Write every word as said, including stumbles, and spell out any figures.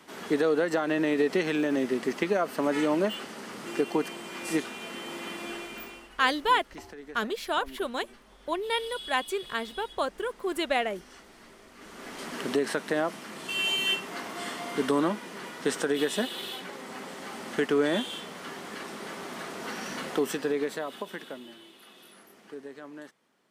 इधर उधर जाने नहीं देती, हिलने नहीं देती। ठीक है, आप समझ गए होंगे कि कुछ আলবাত আমি সব সময় অন্যান্য প্রাচীন আসবাবপত্র খুঁজে বেড়াই। तो देख सकते हैं आप ये दोनों किस तरीके से फिट हुए हैं, तो उसी तरीके से आपको फिट करने हैं। तो देखिए हमने